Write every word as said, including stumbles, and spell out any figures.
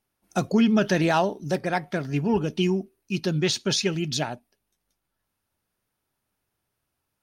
Acull material de caràcter divulgatiu i també especialitzat.